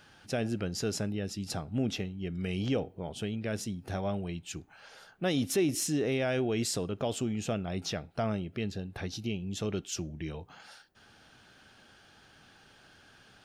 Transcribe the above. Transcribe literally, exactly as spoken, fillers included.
在日本设 三 D I C 厂目前也没有、哦、所以应该是以台湾为主。那以这一次 A I 为首的高速运算来讲，当然也变成台积电营收的主流。